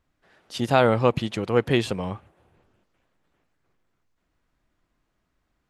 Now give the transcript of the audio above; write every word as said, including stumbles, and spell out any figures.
其他人喝啤酒都会配什么？